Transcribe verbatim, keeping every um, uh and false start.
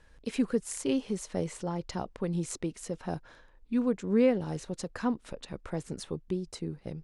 If you could see his face light up when he speaks of her, you would realize what a comfort her presence would be to him.